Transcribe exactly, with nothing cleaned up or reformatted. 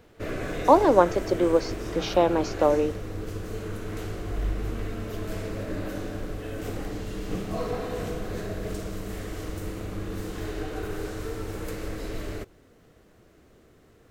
All I wanted to do was to share my story.